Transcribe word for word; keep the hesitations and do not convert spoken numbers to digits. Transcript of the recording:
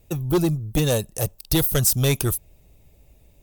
really been a, a difference maker